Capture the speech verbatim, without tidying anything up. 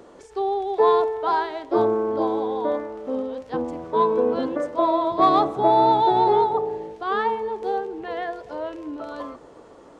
Stå upp bei Doppler, för dem till kongen ska få, weil de med ömmel